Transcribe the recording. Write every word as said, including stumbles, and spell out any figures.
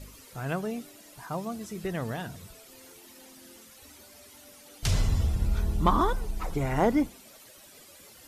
Finally? How long has he been around? Mom? Dad?